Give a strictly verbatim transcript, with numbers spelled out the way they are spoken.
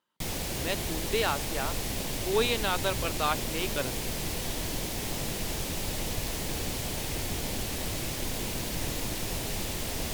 में तुं'दे आसेआ कोई अनादर बर्दाश्त नेईं करङ।